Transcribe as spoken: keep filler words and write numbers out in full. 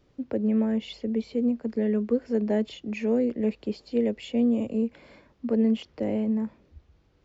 поднимающий собеседника для любых задач джой легкий стиль общения и боденштайна